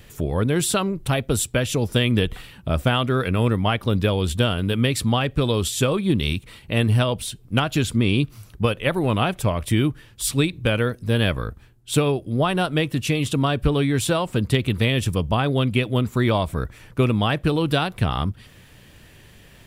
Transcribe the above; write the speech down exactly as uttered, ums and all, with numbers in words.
for. And there's some type of special thing that uh, founder and owner Mike Lindell has done that makes MyPillow so unique and helps not just me, but everyone I've talked to sleep better than ever. So why not make the change to MyPillow yourself and take advantage of a buy one, get one free offer? Go to my pillow dot com.